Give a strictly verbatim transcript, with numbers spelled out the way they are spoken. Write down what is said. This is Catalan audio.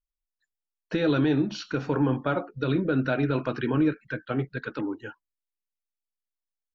Té elements que formen part de l'Inventari del Patrimoni Arquitectònic de Catalunya.